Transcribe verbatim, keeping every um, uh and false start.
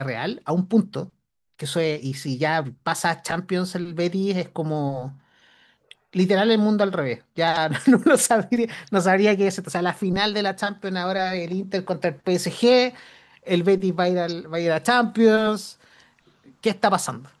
real a un punto, que eso es, y si ya pasa a Champions el Betis es como literal el mundo al revés. Ya no, lo sabría, no sabría qué es esto. O sea, la final de la Champions ahora el Inter contra el P S G, el Betis va a ir, al, va a, ir a Champions. ¿Qué está pasando?